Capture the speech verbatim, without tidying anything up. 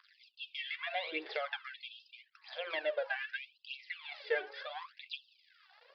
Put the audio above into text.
मैंने एक शॉट जिसमें मैंने बताया था कि शख्स